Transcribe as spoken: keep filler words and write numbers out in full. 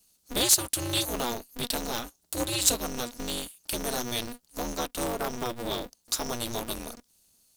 बे सावथुननि उनाव बिथाङा पुरी जगन्नाथनि केमेरामेन गंगाथरामबाबुआव खामानि मावदोंमोन।